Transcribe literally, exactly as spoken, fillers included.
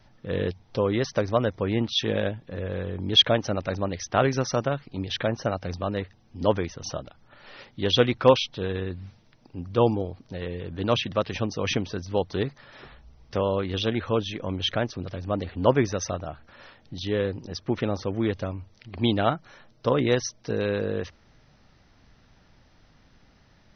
to jest tak zwane pojęcie mieszkańca na tak zwanych starych zasadach i mieszkańca na tak zwanych nowych zasadach. Jeżeli koszt domu wynosi dwa tysiące osiemset złotych, to jeżeli chodzi o mieszkańców na tak zwanych nowych zasadach, gdzie współfinansowuje tam gmina, to jest